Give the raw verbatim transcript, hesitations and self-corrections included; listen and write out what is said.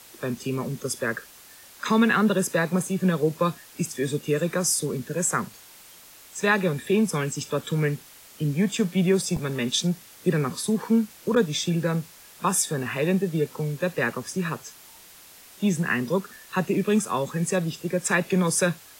beim Thema Untersberg. Kaum ein anderes Bergmassiv in Europa ist für Esoteriker so interessant. Zwerge und Feen sollen sich dort tummeln. In YouTube-Videos sieht man Menschen, die danach suchen oder die schildern, was für eine heilende Wirkung der Berg auf sie hat. Diesen Eindruck hatte übrigens auch ein sehr wichtiger Zeitgenosse,